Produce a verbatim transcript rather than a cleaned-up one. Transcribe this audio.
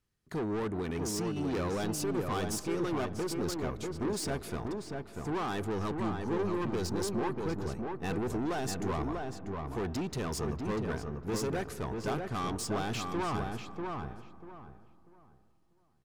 Award-winning C E O and certified Scaling Up business coach, Bruce Eckfeldt. Thrive will help you grow your business more quickly and with less drama. For details on the program, visit eckfeldt dot com slash thrive.